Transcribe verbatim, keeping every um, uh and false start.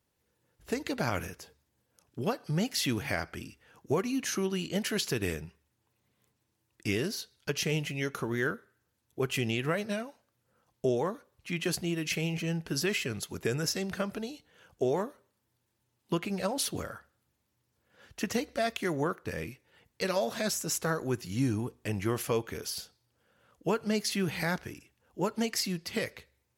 Think about it. What makes you happy? What are you truly interested in? Is a change in your career what you need right now? Or do you just need a change in positions within the same company or looking elsewhere? To take back your workday, it all has to start with you and your focus. What makes you happy? What makes you tick?